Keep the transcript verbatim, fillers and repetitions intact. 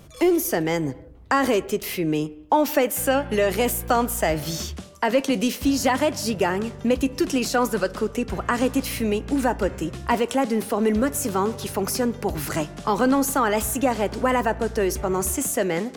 Une semaine. Arrêtez de fumer. On fête ça le restant de sa vie. Avec le défi J'arrête, j'y gagne, mettez toutes les chances de votre côté pour arrêter de fumer ou vapoter avec l'aide d'une formule motivante qui fonctionne pour vrai. En renonçant à la cigarette ou à la vapoteuse pendant six semaines,